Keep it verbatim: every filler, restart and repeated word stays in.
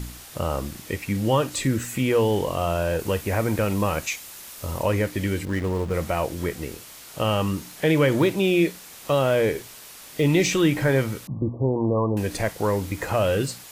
Um, if you want to feel uh, like you haven't done much, uh, all you have to do is read a little bit about Whitney. Um, anyway, Whitney uh, initially kind of became known in the tech world because